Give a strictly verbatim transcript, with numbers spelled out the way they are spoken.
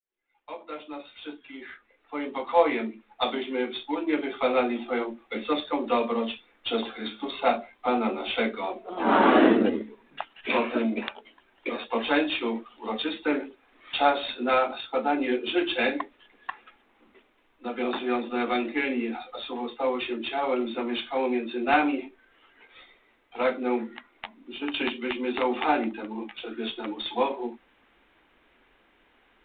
Obdarz nas wszystkich Twoim pokojem, abyśmy wspólnie wychwalali Twoją ojcowską dobroć przez Chrystusa, Pana naszego. Amen. Po tym rozpoczęciu uroczystym czas na składanie życzeń, nawiązując do Ewangelii, a słowo stało się ciałem, zamieszkało między nami. Pragnę życzyć, byśmy zaufali temu przedwiecznemu słowu.